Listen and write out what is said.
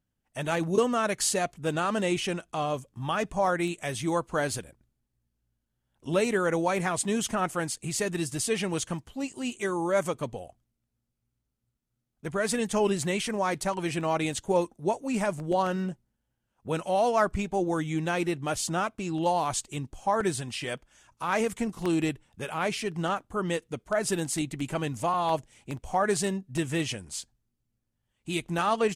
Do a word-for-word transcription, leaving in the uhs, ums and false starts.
and I will not accept the nomination of my party as your president. Later, at a White House news conference, he said that his decision was completely irrevocable. The president told his nationwide television audience, quote, "What we have won when all our people were united must not be lost in partisanship. I have concluded that I should not permit the presidency to become involved in partisan divisions." He acknowledged